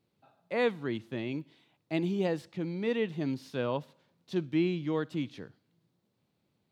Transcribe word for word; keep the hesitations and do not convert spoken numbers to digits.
everything, and he has committed himself to be your teacher.